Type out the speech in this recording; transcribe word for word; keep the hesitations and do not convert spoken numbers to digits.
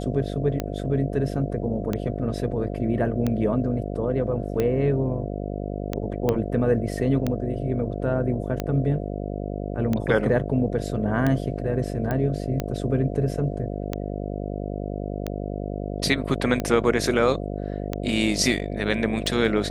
súper, súper, súper interesante, como por ejemplo, no sé, puedo escribir algún guión de una historia para un juego, o, o el tema del diseño, como te dije, que me gusta dibujar también. A lo mejor Claro. crear como personajes, crear escenarios, sí, está súper interesante. Sí, justamente va por ese lado. Y sí, depende mucho de los